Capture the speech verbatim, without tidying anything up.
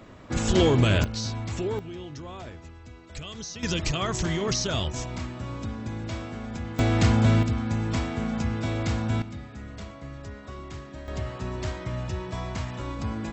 Floor mats, four-wheel drive. Come see the car for yourself.